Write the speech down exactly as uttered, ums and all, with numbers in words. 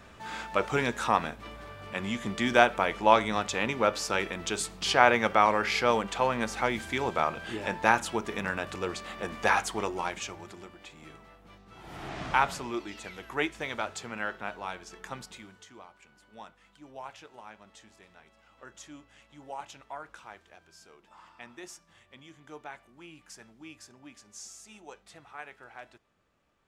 by putting a comment. And you can do that by logging onto any website and just chatting about our show and telling us how you feel about it. Yeah. And that's what the internet delivers, and that's what a live show will deliver to you. Absolutely, Tim. The great thing about Tim and Eric Night Live is it comes to you in two options. One, you watch it live on Tuesday nights. Or two, you watch an archived episode. And this, and you can go back weeks and weeks and weeks and see what Tim Heidecker had to